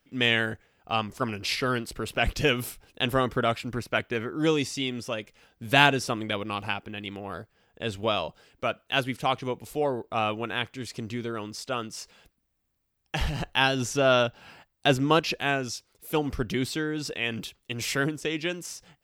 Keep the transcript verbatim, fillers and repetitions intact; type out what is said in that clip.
nightmare um, from an insurance perspective and from a production perspective. It really seems like that is something that would not happen anymore as well. But as we've talked about before, uh, when actors can do their own stunts, as uh, as much as film producers and insurance agents